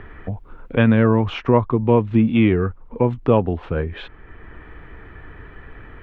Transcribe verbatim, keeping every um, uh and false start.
An arrow struck above the ear of Doubleface.